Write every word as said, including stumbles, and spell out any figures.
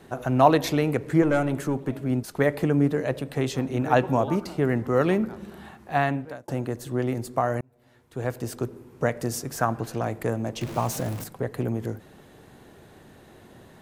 A knowledge link, a peer learning group between Square Kilometer Education in Alt-Moabit here in Berlin. And I think it's really inspiring to have these good practice examples like uh, Magic Bus and Square Kilometer.